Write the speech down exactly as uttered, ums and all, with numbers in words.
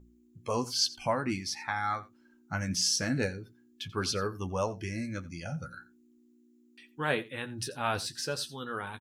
both parties have an incentive to preserve the well-being of the other. Right, and uh, successful interaction